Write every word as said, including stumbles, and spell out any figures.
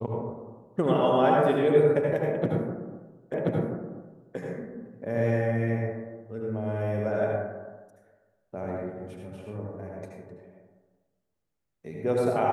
ما هو ما عادش غيره. آه، قول معايا بقى. طيب مش مشهور أكل. الجو ساقع